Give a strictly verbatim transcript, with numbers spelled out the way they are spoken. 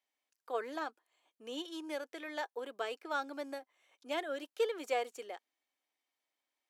കൊള്ളാം! നീ ഈ നിറത്തിലുള്ള ഒരു ബൈക്ക് വാങ്ങുമെന്ന് ഞാൻ ഒരിക്കലും വിചാരിച്ചില്ല.